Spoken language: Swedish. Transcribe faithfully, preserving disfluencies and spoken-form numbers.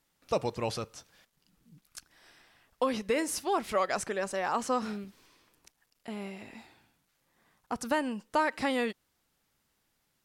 på ett bra sätt? Oj, det är en svår fråga skulle jag säga. Alltså, mm. eh, att vänta kan ju